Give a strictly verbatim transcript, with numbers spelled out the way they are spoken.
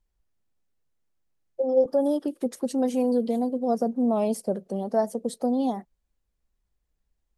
तो ये तो नहीं है कि कुछ कुछ मशीन्स होती है ना कि बहुत ज्यादा नॉइस करती हैं, तो ऐसा कुछ तो नहीं है।